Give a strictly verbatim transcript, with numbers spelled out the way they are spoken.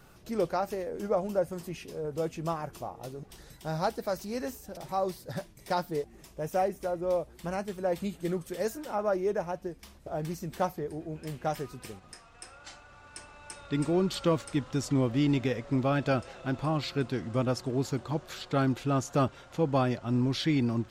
Kilo Kaffee über hundertfünfzig äh, deutsche Mark war. Also man hatte fast jedes Haus Kaffee. Das heißt also, man hatte vielleicht nicht genug zu essen, aber jeder hatte ein bisschen Kaffee, um, um Kaffee zu trinken. Den Grundstoff gibt es nur wenige Ecken weiter, ein paar Schritte über das große Kopfsteinpflaster, vorbei an Moscheen und